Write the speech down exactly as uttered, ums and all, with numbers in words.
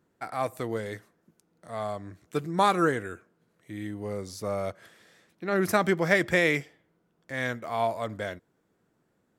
out the way. Um, the moderator, he was, uh, you know, he was telling people, hey, pay, and I'll unban.